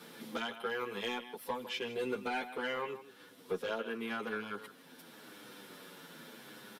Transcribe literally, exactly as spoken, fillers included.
background. The amp will function in the background without any other